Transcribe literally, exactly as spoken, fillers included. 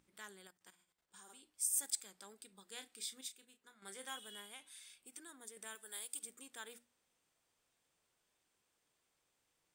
डालने लगता है। भाभी सच कहता हूँ कि बगैर किशमिश के भी इतना मज़ेदार बना है, इतना मज़ेदार बना है कि जितनी तारीफ